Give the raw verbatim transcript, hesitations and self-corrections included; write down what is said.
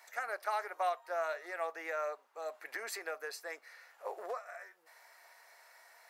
Kind of talking about, uh, you know, the uh, uh, producing of this thing. Uh, what,